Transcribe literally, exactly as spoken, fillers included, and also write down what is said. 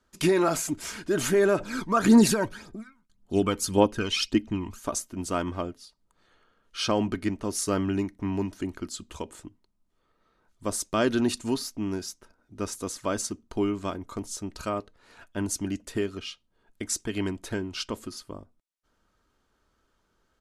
Gehen lassen. Den Fehler mach ich nicht an. Roberts Worte ersticken fast in seinem Hals. Schaum beginnt aus seinem linken Mundwinkel zu tropfen. Was beide nicht wussten, ist, dass das weiße Pulver ein Konzentrat eines militärisch experimentellen Stoffes war.